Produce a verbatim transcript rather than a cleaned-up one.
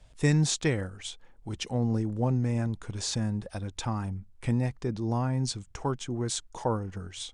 Thin stairs, which only one man could ascend at a time, connected lines of tortuous corridors.